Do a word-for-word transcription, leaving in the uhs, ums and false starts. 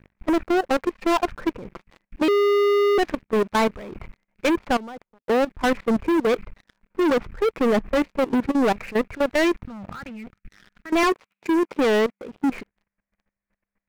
and a full orchestra of crickets made perfectly vibrate, insomuch that old Parson Too-Wit, who was preaching a Thursday evening lecture to a very small audience, announced to his hearers that he should